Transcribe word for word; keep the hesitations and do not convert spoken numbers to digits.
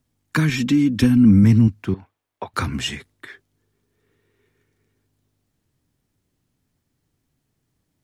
Každý den, minutu, okamžik.